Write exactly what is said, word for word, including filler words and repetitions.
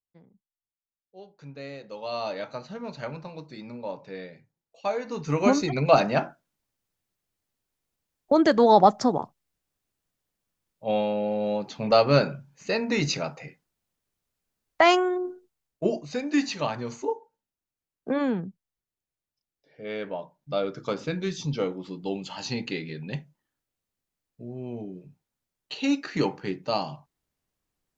응. 어, 근데 너가 약간 설명 잘못한 것도 있는 것 같아. 과일도 들어갈 수 뭔데? 있는 거 아니야? 뭔데 너가 맞춰봐. 어, 정답은 샌드위치 같아. 땡. 오, 샌드위치가 아니었어? 응. 대박. 나 여태까지 샌드위치인 줄 알고서 너무 자신 있게 얘기했네. 오, 케이크 옆에 있다.